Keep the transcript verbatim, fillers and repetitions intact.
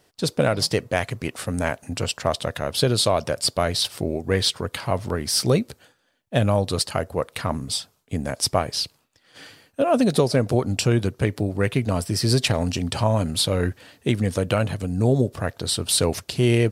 just been able to step back a bit from that and just trust, okay, I've set aside that space for rest, recovery, sleep, and I'll just take what comes in that space. And I think it's also important too that people recognise this is a challenging time. So even if they don't have a normal practice of self-care,